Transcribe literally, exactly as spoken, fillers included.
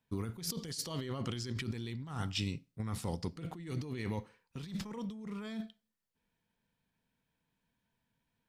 Questo testo aveva per esempio delle immagini, una foto, per cui io dovevo riprodurre